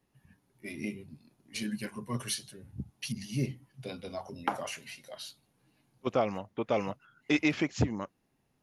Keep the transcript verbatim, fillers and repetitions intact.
Et, et j'ai lu quelque part que c'est un pilier de, de la communication efficace. Totalement, totalement. Et effectivement,